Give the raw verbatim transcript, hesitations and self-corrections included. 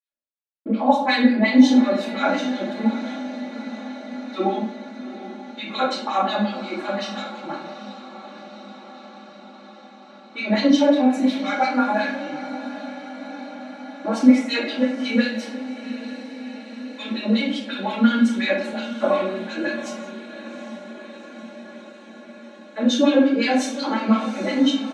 Und auch keinen Menschen als Fleisch dazu. So wie Gott Adam und Eva geschaffen hat. Die Menschheit hat sich vergangen, was mich sehr irritiert und in nicht bewundernswertes Erstaunen verletzt. Wenn schon die ersten einmal Menschen